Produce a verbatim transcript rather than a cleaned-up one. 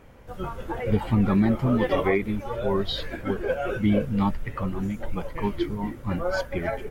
The fundamental motivating force would be not economic but cultural and spiritual.